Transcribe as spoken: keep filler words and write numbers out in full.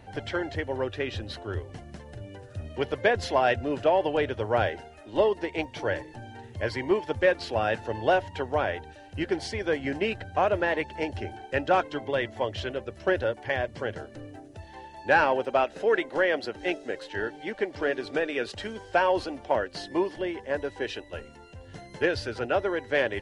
the turntable rotation screw. With the bed slide moved all the way to the right, load the ink tray. As you move the bed slide from left to right, you can see the unique automatic inking and Doctor Blade function of the Printa pad printer. Now, with about forty grams of ink mixture, you can print as many as two thousand parts smoothly and efficiently. This is another advantage